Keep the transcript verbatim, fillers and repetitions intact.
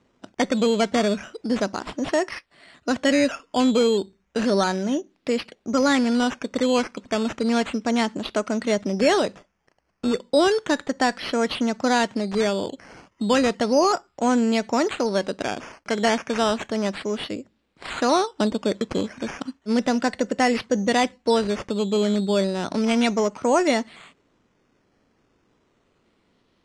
Это был, во-первых, безопасный секс, во-вторых, он был желанный, то есть была немножко тревожка, потому что не очень понятно, что конкретно делать, и он как-то так все очень аккуратно делал. Более того, он не кончил в этот раз, когда я сказала, что нет, слушай, все, он такой, окей, хорошо. Мы там как-то пытались подбирать позы, чтобы было не больно, у меня не было крови.